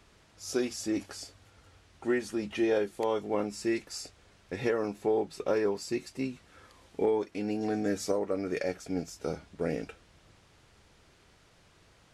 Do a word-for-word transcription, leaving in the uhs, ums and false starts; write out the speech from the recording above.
C six, Grizzly G O five one six, a Heron Forbes A L sixty, or in England they're sold under the Axminster brand.